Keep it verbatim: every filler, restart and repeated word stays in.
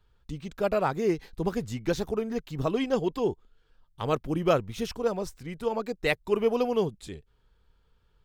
Ticket কাটার আগে তোমাকে জিজ্ঞাসা করে নিলে কি ভালোই না হতো! আমার পরিবার, বিশেষ করে আমার স্ত্রী তো আমাকে ত্যাগ করবে বলে মনে হচ্ছে।